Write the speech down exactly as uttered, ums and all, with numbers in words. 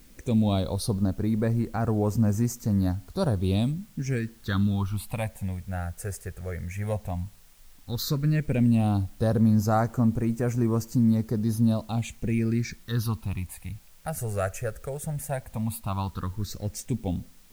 K tomu aj osobné príbehy a rôzne zistenia, ktoré viem, že ťa môžu stretnúť na ceste tvojim životom. Osobne pre mňa termín zákon príťažlivosti niekedy znel až príliš ezotericky. A zo začiatkov som sa k tomu stával trochu s odstupom.